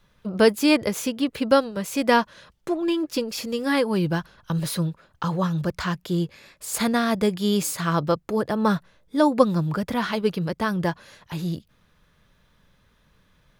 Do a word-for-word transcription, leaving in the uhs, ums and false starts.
budget ꯑꯁꯤꯒꯤ ꯐꯤꯚꯝ ꯑꯁꯤꯗ, ꯄꯨꯛꯅꯤꯡ ꯆꯤꯡꯁꯤꯟꯅꯤꯡꯉꯥꯏ ꯑꯣꯏꯕ ꯑꯃꯁꯨꯡ ꯑꯋꯥꯡꯕ ꯊꯥꯛꯀꯤ ꯁꯅꯥꯗꯒꯤ ꯁꯥꯕ ꯄꯣꯠ ꯑꯃ ꯂꯧꯕ ꯉꯝꯒꯗ꯭ꯔꯥ ꯍꯥꯏꯕꯒꯤ ꯃꯇꯥꯡꯗ ꯑꯩ